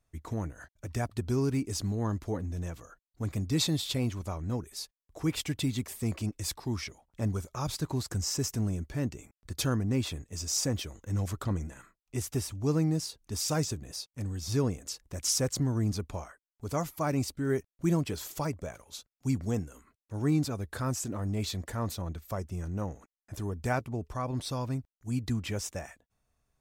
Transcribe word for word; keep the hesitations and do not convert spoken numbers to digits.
Corner. Adaptability is more important than ever. When conditions change without notice, quick strategic thinking is crucial. And with obstacles consistently impending, determination is essential in overcoming them. It's this willingness, decisiveness, and resilience that sets Marines apart. With our fighting spirit, we don't just fight battles, we win them. Marines are the constant our nation counts on to fight the unknown. And through adaptable problem solving, we do just that.